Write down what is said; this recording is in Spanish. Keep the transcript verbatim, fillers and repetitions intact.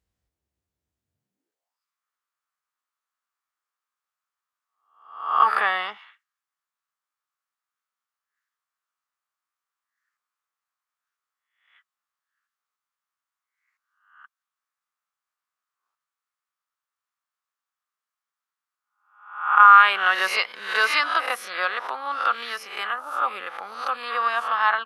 Ok. Ay, no, yo, si- yo siento que si yo le pongo un tornillo, si tiene algo flojo y le pongo un tornillo, voy a aflojar al